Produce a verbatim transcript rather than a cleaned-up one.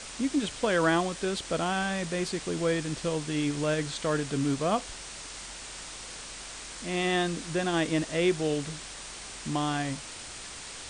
You can just play around with this, but I basically waited until the legs started to move up, and then I enabled my